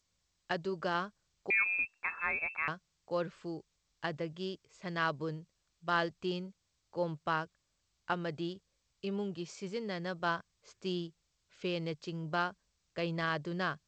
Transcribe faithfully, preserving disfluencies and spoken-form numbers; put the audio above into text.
ꯑꯗꯨꯒ ꯀꯣꯔꯐꯨ, ꯑꯗꯒꯤ ꯁꯅꯥꯕꯨꯟ, ꯕꯥꯜꯇꯤꯟ, ꯀꯣꯝꯄꯥꯛ ꯑꯃꯗꯤ ꯏꯃꯨꯡꯒꯤ ꯁꯤꯖꯤꯟꯅꯅꯕ ꯁ꯭ꯇꯤ, ꯐꯦꯟꯅꯆꯤꯡꯕ ꯀꯩꯅꯥꯗꯨꯅ